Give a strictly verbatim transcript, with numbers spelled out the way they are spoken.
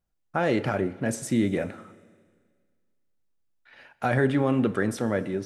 Hi, Toddy. Nice to see you again. I heard you wanted to brainstorm ideas